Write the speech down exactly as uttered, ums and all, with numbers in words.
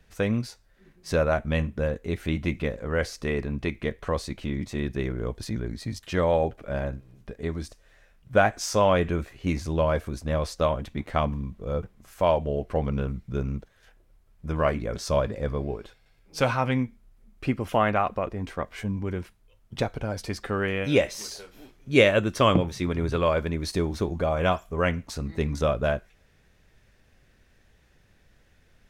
things. So that meant that if he did get arrested and did get prosecuted, he would obviously lose his job. And it was that side of his life was now starting to become uh, far more prominent than the radio side ever would. So having people find out about the interruption would have jeopardised his career? Yes. Have... Yeah, at the time, obviously, when he was alive and he was still sort of going up the ranks and things like that.